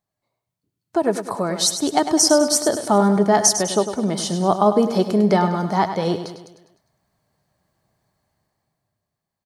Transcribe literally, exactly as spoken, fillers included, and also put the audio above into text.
But of course, the episodes that fall under that special permission will all be taken down on that date.